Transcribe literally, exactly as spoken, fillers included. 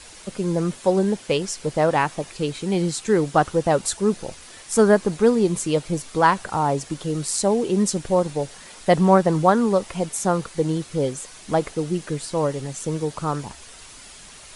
looking them full in the face without affectation, it is true, but without scruple, so that the brilliancy of his black eyes became so insupportable that more than one look had sunk beneath his, like the weaker sword in a single combat.